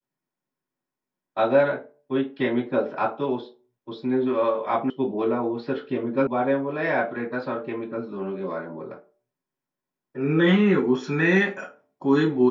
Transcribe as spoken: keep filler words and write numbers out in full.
अगर कोई केमिकल्स आप तो उस उसने जो आपने उसको बोला वो सिर्फ केमिकल बारे में बोला या एपरेटस और केमिकल्स दोनों के बारे में बोला? नहीं, उसने कोई